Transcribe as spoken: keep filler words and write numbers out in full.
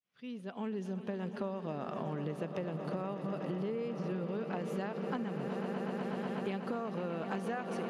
Prise, on les appelle encore, on les appelle encore les heureux hasards en amour. Et encore, euh, hasard, c'est